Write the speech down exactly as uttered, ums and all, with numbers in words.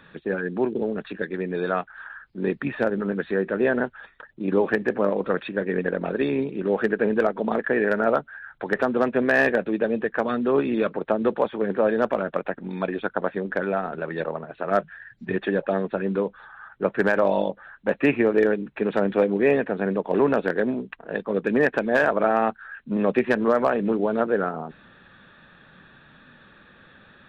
Universidad de Edimburgo, una chica que viene de la de Pisa, de una universidad italiana, y luego gente, pues otra chica que viene de Madrid, y luego gente también de la comarca y de Granada, porque están durante un mes gratuitamente excavando y aportando pues, a su granito de arena para, para esta maravillosa excavación que es la, la Villa Romana de Salar. De hecho, ya están saliendo los primeros vestigios de que no saben todavía muy bien, están saliendo columnas, o sea que eh, cuando termine este mes habrá noticias nuevas y muy buenas de la